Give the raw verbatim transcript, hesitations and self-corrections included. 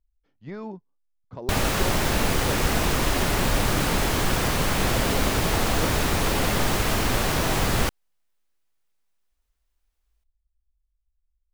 You colossal